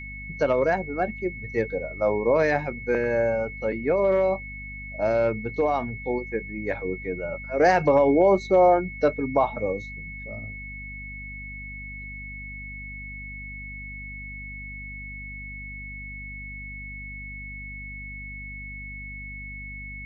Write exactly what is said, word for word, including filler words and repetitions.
انت لو رايح بمركب بتغرق، لو رايح بطيارة آه، بتقع من قوة الريح وكده، رايح بغواصة انت في البحر اصلا ف...